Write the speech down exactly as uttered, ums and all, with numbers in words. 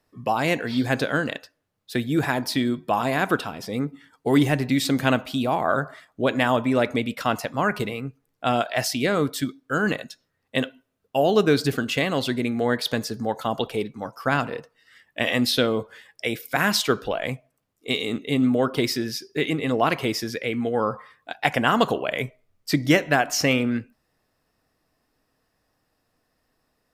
buy it or you had to earn it. So you had to buy advertising or you had to do some kind of P R, what now would be like maybe content marketing, uh, S E O to earn it. And all of those different channels are getting more expensive, more complicated, more crowded. And so a faster play, in, in more cases, in, in a lot of cases, a more economical way to get that same